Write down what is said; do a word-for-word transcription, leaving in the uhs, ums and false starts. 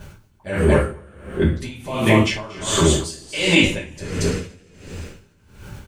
everywhere. Defunding charter schools, anything to do.